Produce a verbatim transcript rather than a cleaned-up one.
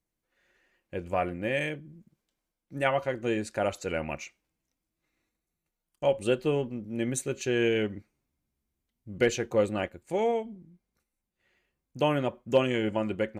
едва ли не, няма как да изкараш целия матч. Обзето, не мисля, че беше кой знае какво. Дони, Дони Ван де Бек